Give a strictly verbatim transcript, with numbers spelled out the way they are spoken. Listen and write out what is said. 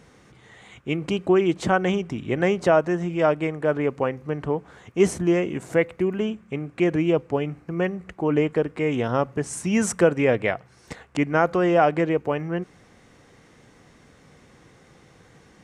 इनकी कोई इच्छा नहीं थी, ये नहीं चाहते थे कि आगे इनका रीअपॉइंटमेंट हो, इसलिए इफ़ेक्टिवली इनके रीअपॉइंटमेंट को लेकर के यहाँ पे सीज़ कर दिया गया कि ना तो ये आगे रीअपॉइंटमेंट